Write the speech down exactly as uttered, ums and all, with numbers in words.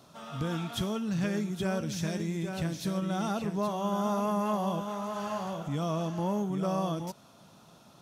بنت الحیدر شریکة الارباب یا مولات